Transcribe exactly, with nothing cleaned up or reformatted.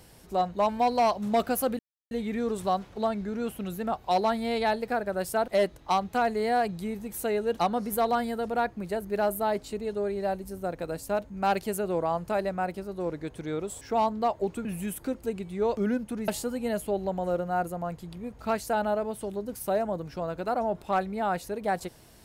Lan lan valla makasa bile giriyoruz lan. Ulan görüyorsunuz değil mi? Alanya'ya geldik arkadaşlar. Evet, Antalya'ya girdik sayılır. Ama biz Alanya'da bırakmayacağız. Biraz daha içeriye doğru ilerleyeceğiz arkadaşlar. Merkeze doğru, Antalya merkeze doğru götürüyoruz. Şu anda otobüs yüz kırk ile gidiyor. Ölüm turu başladı yine sollamaların her zamanki gibi. Kaç tane araba solladık sayamadım şu ana kadar ama palmiye ağaçları gerçekten